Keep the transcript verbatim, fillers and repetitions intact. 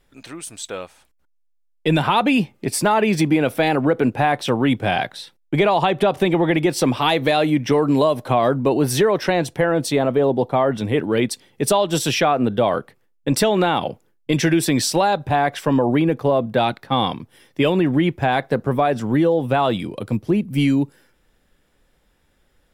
through some stuff. In the hobby, it's not easy being a fan of ripping packs or repacks. We get all hyped up thinking we're going to get some high-value Jordan Love card, but with zero transparency on available cards and hit rates, it's all just a shot in the dark. Until now, introducing Slab Packs from arena club dot com, the only repack that provides real value, a complete view